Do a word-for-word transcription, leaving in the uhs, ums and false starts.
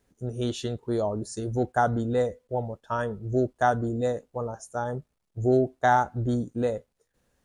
in Haitian Creole, you say vocabulaire. One more time, vocabulaire. One last time, vocabulaire.